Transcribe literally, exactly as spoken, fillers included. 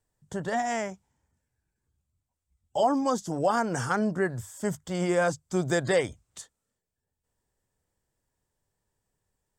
Today, almost one hundred fifty years to the date,